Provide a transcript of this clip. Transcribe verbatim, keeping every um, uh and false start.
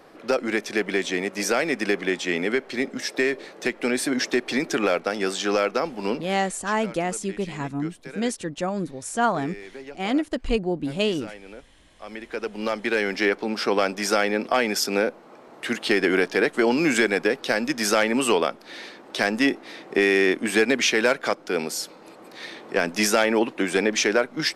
da üretilebileceğini, dizayn edilebileceğini ve print, üç D teknolojisi ve üç D printerlardan, yazıcılardan bunun... Yes, I guess you could have him if Mister Jones will sell him and if the pig will behave. Amerika'da bundan bir ay önce yapılmış olan dizaynın aynısını Türkiye'de üreterek ve onun üzerine de kendi dizaynımız olan, kendi e, üzerine bir şeyler kattığımız, yani dizaynı olup da üzerine bir şeyler, üç